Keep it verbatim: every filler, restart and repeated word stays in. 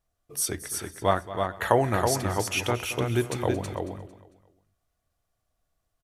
war, war Kaunas die Hauptstadt von Litauen.